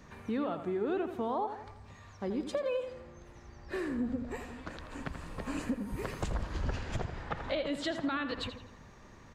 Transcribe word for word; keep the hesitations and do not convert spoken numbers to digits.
You are beautiful. Are you chilly? It is just mandatory.